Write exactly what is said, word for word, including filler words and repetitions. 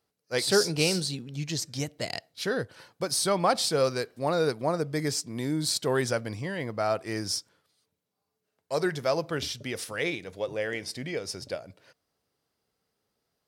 Like certain s- games, you, you just get that. Sure. But so much so that one of the one of the biggest news stories I've been hearing about is other developers should be afraid of what Larian Studios has done.